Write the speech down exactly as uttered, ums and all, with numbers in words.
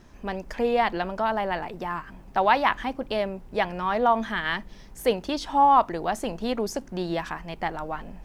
มันเครียดแล้วมันก็อะไรหลายๆอย่างแต่ว่าอยากให้คุณเอมอย่างน้อยลองหาสิ่งที่ชอบหรือว่าสิ่งที่รู้สึกดีอะค่ะในแต่ละวัน